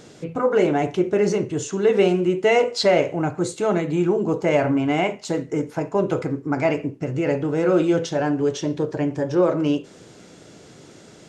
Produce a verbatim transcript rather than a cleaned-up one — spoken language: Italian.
Il problema è che, per esempio, sulle vendite c'è una questione di lungo termine, cioè, eh, fai conto che magari per dire dove ero io c'erano duecentotrenta giorni